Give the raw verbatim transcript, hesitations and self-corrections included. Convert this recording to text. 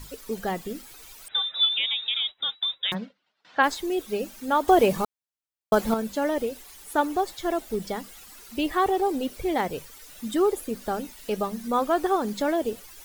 उगादी काश्मीर रे नवरेह बध अंचल रे संवत्सर पूजा बिहार रो मिथिला रे जुड़ शीतल एवं मगध अंचल रे